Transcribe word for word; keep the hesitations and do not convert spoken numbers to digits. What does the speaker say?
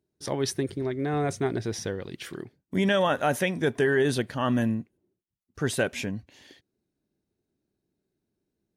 was always thinking like, no, that's not necessarily true. Well, you know, I, I think that there is a common perception